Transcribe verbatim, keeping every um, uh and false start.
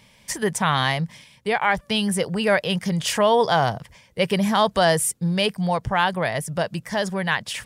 Most of the time, there are things that we are in control of that can help us make more progress. But because we're not